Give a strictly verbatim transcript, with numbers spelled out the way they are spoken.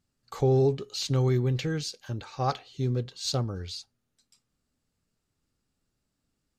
Cold, snowy winters and hot, humid summers.